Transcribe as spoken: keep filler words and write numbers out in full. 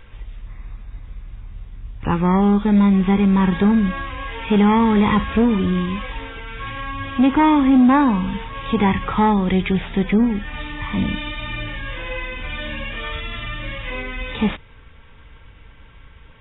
رواق منظر مردم هلال ابرویی، نگاه ما که در کار جستجو هنوز.